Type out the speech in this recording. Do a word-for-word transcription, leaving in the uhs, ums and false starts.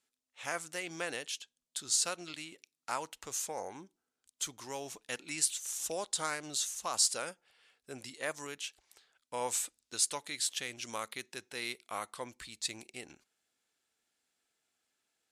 have they managed to suddenly outperform, to grow at least four times faster than the average of the stock exchange market that they are competing in.